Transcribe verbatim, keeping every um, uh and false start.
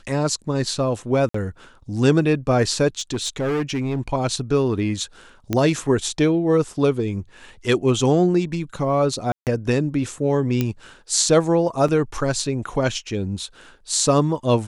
ask myself whether, limited by such discouraging impossibilities, life were still worth living, it was only because I had then before me several other pressing questions, some of